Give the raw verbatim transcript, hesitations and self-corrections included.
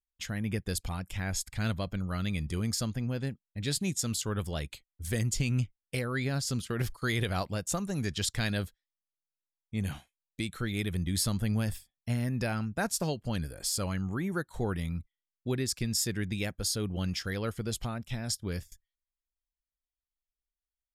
trying to get this podcast kind of up and running and doing something with it. I just need some sort of like venting area, some sort of creative outlet, something to just kind of, you know, be creative and do something with. And um, that's the whole point of this. So I'm re-recording what is considered the episode one trailer for this podcast with